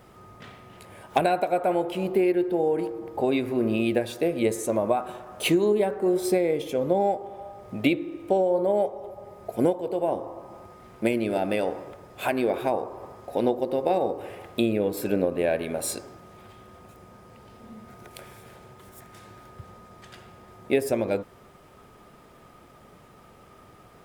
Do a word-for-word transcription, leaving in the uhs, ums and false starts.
あなた方も聞いている通り、こういうふうに言い出して、イエス様は旧約聖書の律法のこの言葉を、目には目を、歯には歯を、この言葉を引用するのであります。イエス様が